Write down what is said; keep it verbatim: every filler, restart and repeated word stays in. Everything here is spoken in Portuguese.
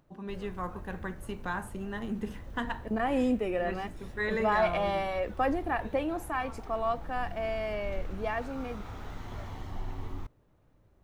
roupa medieval que eu quero participar, assim, na íntegra. Na íntegra, né? Super legal. Vai, é, pode entrar. Tem o site, coloca é, viagem medieval.